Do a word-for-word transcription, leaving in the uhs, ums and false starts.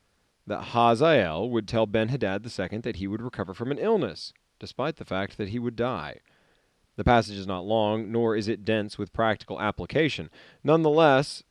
that Hazael would tell Ben-Hadad the Second that he would recover from an illness, despite the fact that he would die. The passage is not long, nor is it dense with practical application. Nonetheless,